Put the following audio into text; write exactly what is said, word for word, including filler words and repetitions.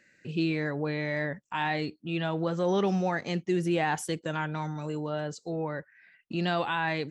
here where I, you know, was a little more enthusiastic than I normally was, or, you know, I